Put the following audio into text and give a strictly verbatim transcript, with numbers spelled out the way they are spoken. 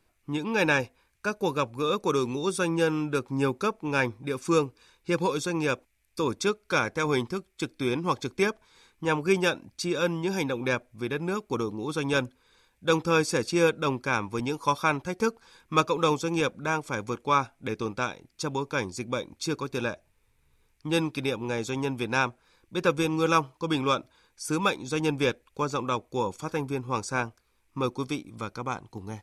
Những ngày này, các cuộc gặp gỡ của đội ngũ doanh nhân được nhiều cấp ngành, địa phương, hiệp hội doanh nghiệp tổ chức cả theo hình thức trực tuyến hoặc trực tiếp nhằm ghi nhận, tri ân những hành động đẹp vì đất nước của đội ngũ doanh nhân, đồng thời sẻ chia đồng cảm với những khó khăn, thách thức mà cộng đồng doanh nghiệp đang phải vượt qua để tồn tại trong bối cảnh dịch bệnh chưa có tiền lệ. Nhân kỷ niệm Ngày Doanh nhân Việt Nam, biên tập viên Nguyên Long có bình luận Sứ mệnh doanh nhân Việt qua giọng đọc của phát thanh viên Hoàng Sang. Mời quý vị và các bạn cùng nghe.